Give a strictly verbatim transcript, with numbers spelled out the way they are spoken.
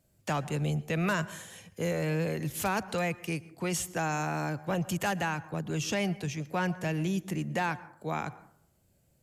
ovviamente, ma eh, il fatto è che questa quantità d'acqua, duecentocinquanta litri d'acqua